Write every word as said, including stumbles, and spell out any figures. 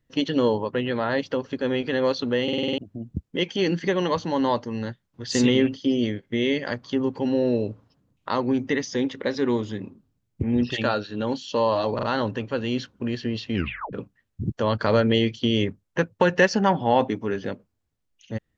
aqui de novo, aprende mais, então fica meio que um negócio bem. Uhum. Meio que não fica um negócio monótono, né? Você meio Sim, que vê aquilo como algo interessante e prazeroso, em muitos sim. casos, e não só algo, ah, não, tem que fazer isso, por isso, isso e isso. Então acaba meio que. Pode até ser um hobby, por exemplo.